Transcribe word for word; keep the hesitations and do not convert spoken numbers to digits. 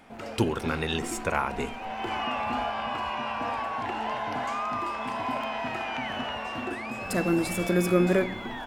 torna nelle strade. Cioè, quando c'è stato lo sgombero